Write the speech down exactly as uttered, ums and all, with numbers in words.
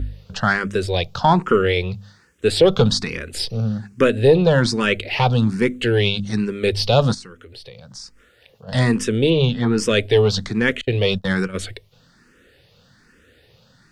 Triumph is like conquering the circumstance. Mm-hmm. But then there's like having victory in the midst of a circumstance. Right. And to me, it was like there was a connection made there that I was like,